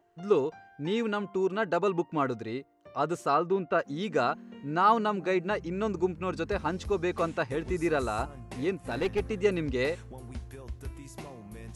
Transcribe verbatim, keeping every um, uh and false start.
ಮೊದ್ಲು ನೀವ್ ನಮ್ ಟೂರ್ನ ಡಬಲ್ ಬುಕ್ ಮಾಡುದ್ರಿ, ಅದ್ ಸಾಲ್ದೂಂತ ಈಗ ನಾವ್ ನಮ್ ಗೈಡ್ನ ಇನ್ನೊಂದ್ ಗುಂಪ್ನೋರ್ ಜೊತೆ ಹಂಚ್ಕೋಬೇಕು ಅಂತ ಹೇಳ್ತಿದೀರಲ, ಏನ್ ತಲೆ ಕೆಟ್ಟಿದ್ಯಾ ನಿಮ್ಗೆ?